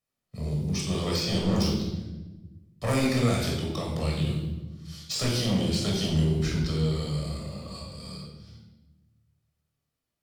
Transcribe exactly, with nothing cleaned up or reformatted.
что Россия может проиграть эту кампанию с такими, с такими, в общем-то,